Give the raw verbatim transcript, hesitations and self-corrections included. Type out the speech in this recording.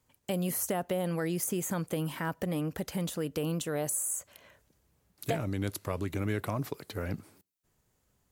and you step in where you see something happening potentially dangerous. Yeah, I mean, it's probably going to be a conflict, right?